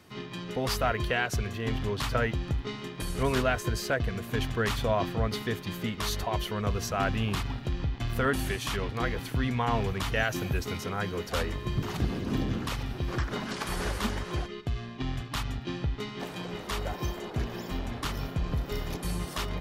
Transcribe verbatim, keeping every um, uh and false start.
Both started casting and James goes tight. It only lasted a second. The fish breaks off, runs fifty feet, and stops for another sardine. Third fish shows. Now I got three mile within casting distance and I go tight.